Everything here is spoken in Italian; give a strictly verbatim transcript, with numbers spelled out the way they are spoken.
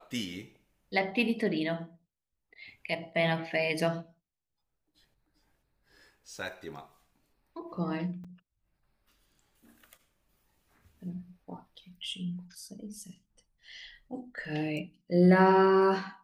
T? La T di Torino, che è appena offeso. Settima. Ok. tre, quattro, cinque, sei, sette. Ok. La